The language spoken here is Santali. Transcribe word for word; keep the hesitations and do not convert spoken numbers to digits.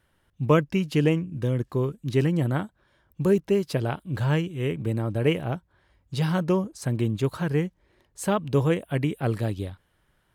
ᱵᱟᱹᱲᱛᱤ ᱡᱮᱞᱮᱧ ᱫᱟᱹᱲ ᱠᱚ ᱡᱮᱞᱮᱧᱟᱱᱟᱜ, ᱵᱟᱹᱭᱛᱮ ᱪᱟᱞᱟᱜ ᱜᱷᱟᱹᱭ ᱮ ᱵᱮᱱᱟᱣ ᱫᱟᱲᱮᱭᱟᱜᱼᱟ, ᱡᱟᱦᱟᱸ ᱫᱚ ᱥᱟᱺᱜᱤᱧ ᱡᱚᱠᱷᱟ ᱨᱮ ᱥᱟᱵ ᱫᱚᱦᱚᱭ ᱟᱹᱰᱤ ᱟᱞᱜᱟ ᱜᱮᱭᱟ ᱾